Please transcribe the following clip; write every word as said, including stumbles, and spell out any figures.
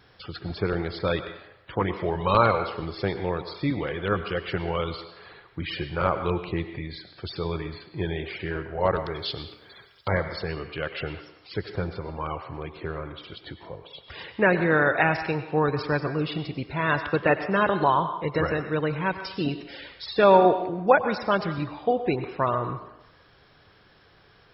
This was considering a site twenty-four miles from the Saint Lawrence Seaway. Their objection was we should not locate these facilities in a shared water basin. I have the same objection. Six-tenths of a mile from Lake Huron is just too close. Now you're asking for this resolution to be passed, but that's not a law. It doesn't right. really have teeth. So what response are you hoping from